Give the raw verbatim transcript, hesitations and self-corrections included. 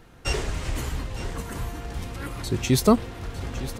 Все чисто? Все чисто.